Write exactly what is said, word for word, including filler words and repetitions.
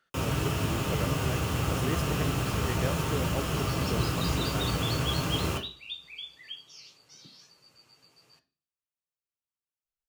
Das nächste Hemd ist der erste Auftritt dieser zwanzig